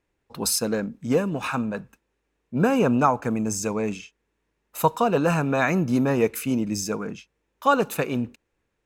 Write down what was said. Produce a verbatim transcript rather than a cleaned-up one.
والسلام: يا محمد، ما يمنعك من الزواج؟ فقال لها: ما عندي ما يكفيني للزواج. قالت: فإن